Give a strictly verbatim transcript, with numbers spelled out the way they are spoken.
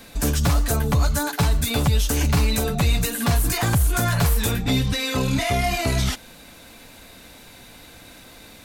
Что кого-то обидишь и люби безвозмездно, разлюби ты умеешь.